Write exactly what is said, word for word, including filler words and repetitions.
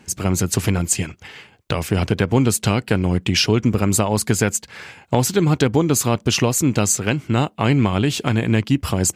Bremse zu finanzieren. Dafür hatte der Bundestag erneut die Schuldenbremse ausgesetzt. Außerdem hat der Bundesrat beschlossen, dass Rentner einmalig eine Energiepreis